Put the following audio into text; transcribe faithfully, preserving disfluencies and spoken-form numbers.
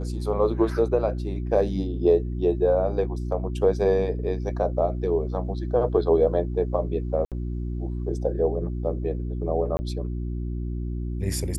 si son los gustos de la chica y, y, e- y ella le gusta mucho ese, ese cantante o esa música, pues obviamente para ambientar, uf, estaría bueno también, es una buena opción. Listo, listo.